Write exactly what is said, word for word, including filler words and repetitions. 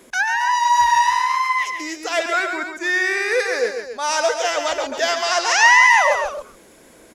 ดีใจด้วยบุญจีมาแล้วแกวันของแกมาแล้ว